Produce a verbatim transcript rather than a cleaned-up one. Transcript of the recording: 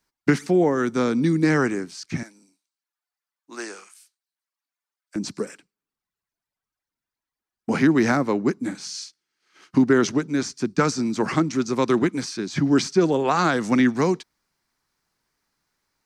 before the new narratives can live and spread. Well, here we have a witness who bears witness to dozens or hundreds of other witnesses who were still alive when he wrote